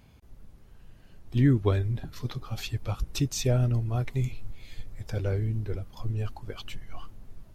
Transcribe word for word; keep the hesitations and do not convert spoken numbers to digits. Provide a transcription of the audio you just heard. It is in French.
Liu Wen, photographié par Tiziano Magni, est à la une de la première couverture.